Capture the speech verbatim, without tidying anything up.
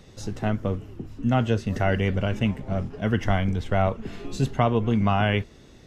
It's a temp of not just the entire day, but I think uh, ever trying this route, this is probably my